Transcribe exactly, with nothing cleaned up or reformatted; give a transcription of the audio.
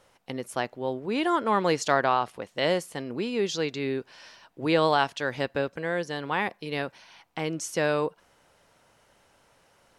And it's like, well, we don't normally start off with this. And we usually do wheel after hip openers and why, you know, and so